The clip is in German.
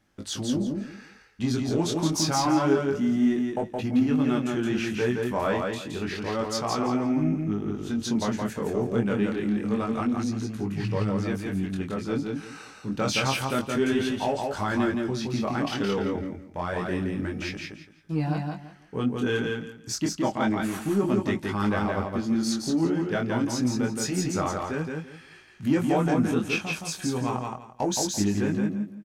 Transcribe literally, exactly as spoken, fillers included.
zu. Diese Großkonzerne, die optimieren natürlich weltweit ihre Steuerzahlungen, äh, sind zum Beispiel für Europa in der Regel in Irland angesiedelt, wo die Steuern sehr viel niedriger sind. Und das schafft natürlich auch keine positive Einstellung bei den Menschen. Ja. Und äh, es gibt noch einen früheren Dekan der Harvard Business School, der neunzehnhundertzehn sagte, wir wollen Wirtschaftsführer ausbilden,